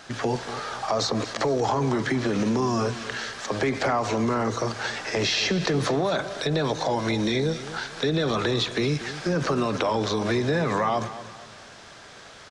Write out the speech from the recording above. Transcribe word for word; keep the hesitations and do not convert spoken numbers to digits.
People are some poor, hungry people in the mud for big, powerful America, and shoot them for what? They never called me nigger. They never lynched me. They never put no dogs on me. They never robbed.